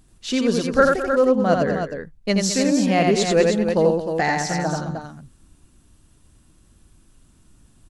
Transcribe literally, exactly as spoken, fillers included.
She was a perfect little mother, and soon had his good and cloak fastened on.